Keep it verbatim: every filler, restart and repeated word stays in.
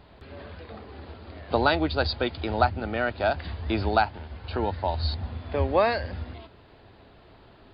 The language they speak in Latin America is Latin. True or false? The what?